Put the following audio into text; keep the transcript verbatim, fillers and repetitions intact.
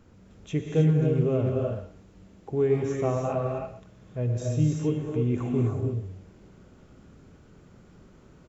chicken liver, kueh salat, and seafood bee hoon.